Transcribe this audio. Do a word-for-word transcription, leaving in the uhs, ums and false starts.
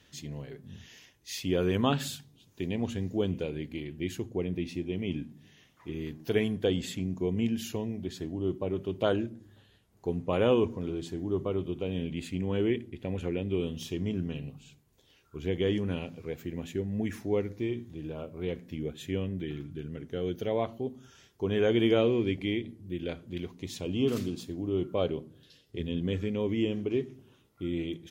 diecinueve. Si además tenemos en cuenta de que de esos cuarenta y siete mil, eh, treinta y cinco mil son de seguro de paro total, comparados con los de seguro de paro total en el diecinueve, estamos hablando de once mil menos. O sea que hay una reafirmación muy fuerte de la reactivación del, del mercado de trabajo, con el agregado de que de, la, de los que salieron del seguro de paro en el mes de noviembre, eh,